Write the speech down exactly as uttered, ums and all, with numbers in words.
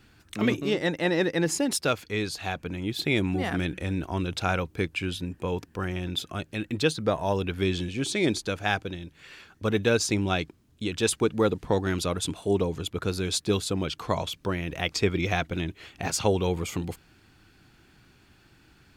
I mean, mm-hmm. yeah, and, and, and in a sense, stuff is happening. You're seeing movement yeah. in on the title pictures in both brands, uh, and, and just about all the divisions. You're seeing stuff happening, but it does seem like, yeah, just with where the programs are, there's some holdovers because there's still so much cross-brand activity happening as holdovers from before.